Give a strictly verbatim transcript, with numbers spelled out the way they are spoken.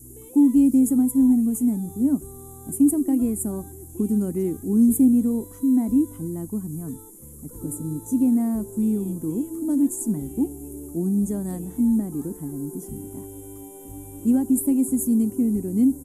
고기에 대해서만 사용하는 것은 아니고요. 생선 가게에서 고등어를 온세미로 한 마리 달라고 하면 그것은 찌개나 구이용으로 토막을 치지 말고 온전한 한 마리로 달라는 뜻입니다. 이와 비슷하게 쓸 수 있는 표현으로는